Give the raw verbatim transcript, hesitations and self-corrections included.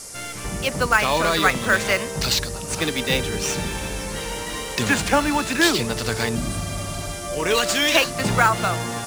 If the line shows the right person. It's gonna be dangerous. Just tell me what to do. Take this Ralpho.